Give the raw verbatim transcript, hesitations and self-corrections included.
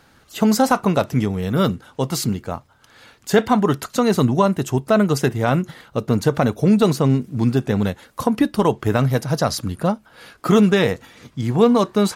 형사사건 같은 경우에는 어떻습니까? 재판부를 특정해서 누구한테 줬다는 것에 대한 어떤 재판의 공정성 문제 때문에 컴퓨터로 배당하지 않습니까? 그런데 이번 어떤